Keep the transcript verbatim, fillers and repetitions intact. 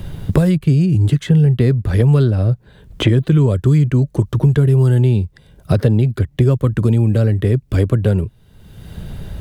అబ్బాయికి ఇంజెక్షన్లంటే భయం వల్ల చేతులు అటూ ఇటూ కొట్టుకుంటాడేమోనని అతన్ని గట్టిగా పట్టుకుని ఉండాలంటే భయపడ్డాను.